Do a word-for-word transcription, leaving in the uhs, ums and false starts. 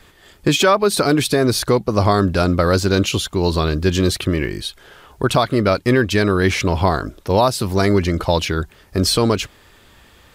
His job was to understand the scope of the harm done by residential schools on Indigenous communities. We're talking about intergenerational harm, the loss of language and culture, and so much more.